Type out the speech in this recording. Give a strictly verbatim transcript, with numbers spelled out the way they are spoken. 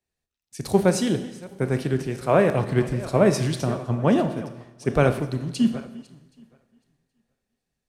C'est trop facile d'attaquer le télétravail, alors que le télétravail, c'est juste un, un moyen, en fait. C'est pas la faute de l'outil.